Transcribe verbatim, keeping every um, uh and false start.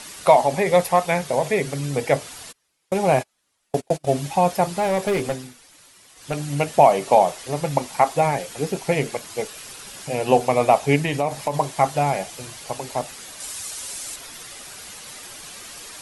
เกาะของพระเอกก็ช็อตนะแต่ว่าพระเอกมันเหมือนกับเขาเรียกว่าอะไรผมผมผมพอจำได้ว่าพระเอกมันมันมันปล่อยก่อนแล้วมันบังคับได้รู้สึกพระเอกมันแบบเออลงมาระดับพื้นดินแล้วเขาบังคับได้อะเขาบังคับ